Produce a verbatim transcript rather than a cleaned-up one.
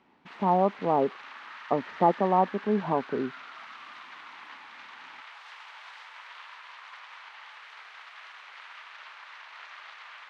child's rights are psychologically healthy.